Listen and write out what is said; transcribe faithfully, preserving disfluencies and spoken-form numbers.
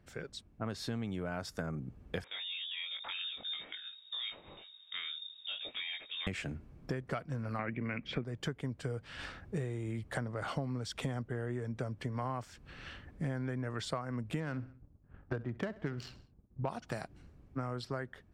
fits. I'm assuming you asked them if they'd gotten in an argument, so they took him to a kind of a homeless camp area and dumped him off, and they never saw him again. The detectives bought that, and I was like,